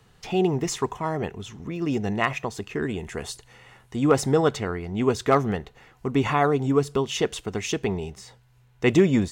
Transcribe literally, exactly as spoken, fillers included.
Obtaining this requirement was really in the national security interest. The U S military and U S government would be hiring U S-built ships for their shipping needs. They do use